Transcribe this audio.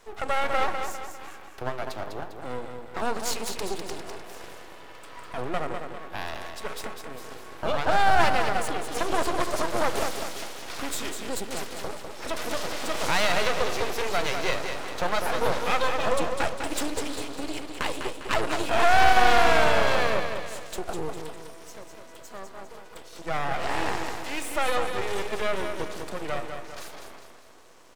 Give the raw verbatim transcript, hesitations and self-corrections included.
도망가죠. 어, 그치, 그치, 그치, 그치. 아, 올라가네. 아, 싫어, 싫어, 싫어. 어, 아, 아니, 아니, 아니. 성공, 성공, 성공할게. 그렇지, 이거 좋다. 가자, 가자, 가자. 아니야, 해적도 지금 쓰는 거 아니야, 이제. 정말 쓰고. 아, 아, 저, 아, 이게 저기, 저기, 저기, 아, 이게, 아, 이게. 좋고. 야, 일사형 그 톤이라.